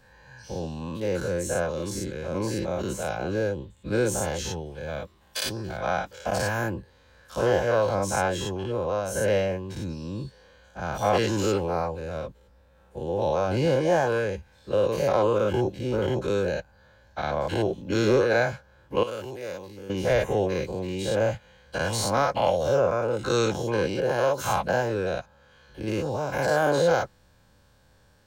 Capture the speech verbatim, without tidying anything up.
ผมเนี่ยเคยสั่งที่ทั้งที่ปรึกษาเรื่องเรื่องถ่ายถูกนะครับว่าอาจารย์เขาอยากให้เราทำถ่ายถูกแบบว่าแสดงถึงความเป็นมือของเราเลยครับผมบอกว่านี่ไม่ยากเลยเราแค่เอารูปที่มันรูปเกินเนี่ยรูปเยอะนะรูปเนี่ยมันมีแค่โครงเหล็กตรงนี้ใช่ไหมแต่สามารถต่อให้มันเกินโครงเหล็กนี้แล้วขับได้เลยทีนี้ว่าอาจารย์อยาก